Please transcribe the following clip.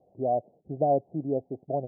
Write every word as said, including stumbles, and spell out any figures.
P R. He's now at C B S This Morning.